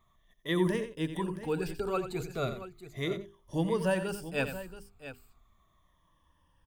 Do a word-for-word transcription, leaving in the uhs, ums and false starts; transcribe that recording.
एवढे एकूण कोलेस्टेरॉलचे स्तर हे होमोझायगस एफ